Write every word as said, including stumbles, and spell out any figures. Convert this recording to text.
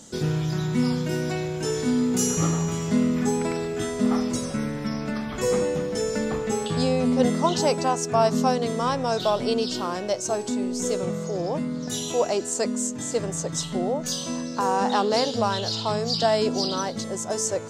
You can contact us by phoning my mobile anytime, that's oh two seven four, four eight six, seven six four. Uh, our landline at home, day or night, is oh six,